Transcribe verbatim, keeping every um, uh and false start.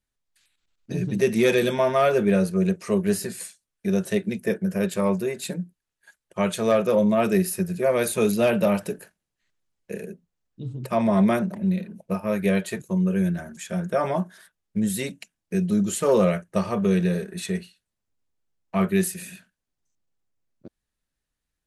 Hı E, bir hı. de diğer elemanlar da biraz böyle progresif ya da teknik death metal çaldığı için parçalarda onlar da hissediliyor ve sözler de artık e, Hı hı. tamamen hani daha gerçek konulara yönelmiş halde ama müzik e, duygusal olarak daha böyle şey agresif.